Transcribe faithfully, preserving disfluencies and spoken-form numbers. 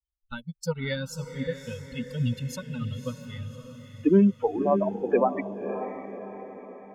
Tại Victoria, sau khi đắc cử thì có những chính sách nào nổi bật vậy? Chính phủ lao động của Tây Ban Nha